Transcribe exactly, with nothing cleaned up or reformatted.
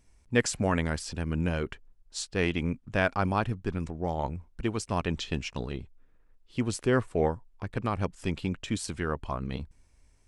Next morning, I sent him a note stating that I might have been in the wrong, but it was not intentionally. He was therefore, I could not help thinking, too severe upon me.